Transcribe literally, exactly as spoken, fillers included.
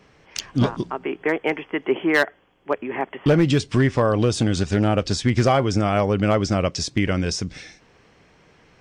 Uh, I'll be very interested to hear what you have to say. Let me just brief our listeners if they're not up to speed, because I was not, I'll admit I was not up to speed on this.